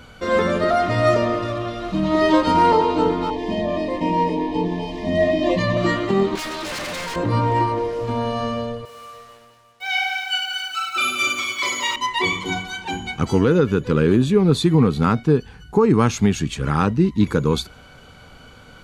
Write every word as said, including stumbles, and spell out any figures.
Ako gledate televiziju, onda sigurno znate koji vaš mišić radi i kad ostane